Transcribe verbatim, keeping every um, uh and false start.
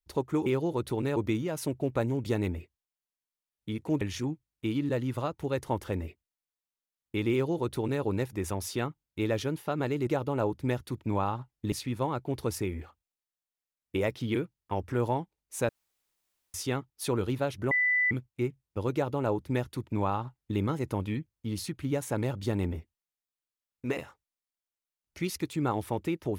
Patroclo héros retournait obéir à son compagnon bien-aimé. Il conduit le joug, et il la livra pour être entraînée. Et les héros retournèrent aux nefs des anciens, et la jeune femme allait les gardant la haute mer toute noire, les suivant à contre-Séhur. Et Akieu, en pleurant, s'assient sur le rivage blanc, et, regardant la haute mer toute noire, les mains étendues, il supplia sa mère bien-aimée. « Mère, puisque tu m'as enfanté pour